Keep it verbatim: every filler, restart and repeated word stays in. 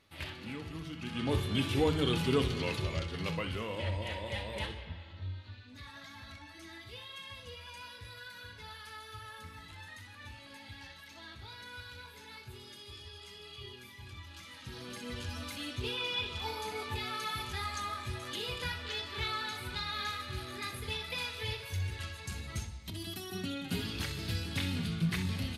Неуклюжий бегемот ничего не разберет, но старательно поет.